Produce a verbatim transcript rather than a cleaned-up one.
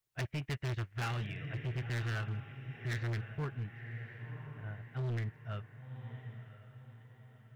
I think that there's a value. I think that there's a there's an important uh, element of